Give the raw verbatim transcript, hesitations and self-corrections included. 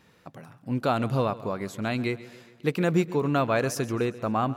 पड़ा। उनका अनुभव आपको आगे सुनाएंगे, लेकिन अभी कोरोना वायरस से जुड़े तमाम